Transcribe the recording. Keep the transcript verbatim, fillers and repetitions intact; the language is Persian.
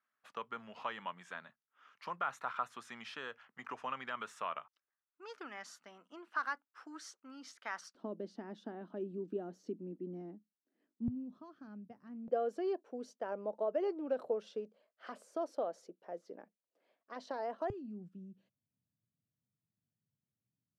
آفتاب به موهای ما میزنه. چون بس تخصصی میشه میکروفونو میدم به سارا. میدونستین این فقط پوست نیست که از تابش اشعه های یووی آسیب میبینه. موها هم به اندازه پوست در مقابل نور خورشید حساس و آسیب پذیرن. اشعه های یووی